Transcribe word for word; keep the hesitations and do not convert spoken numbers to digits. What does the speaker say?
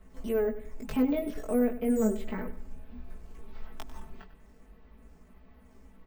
your attendance or in lunch count.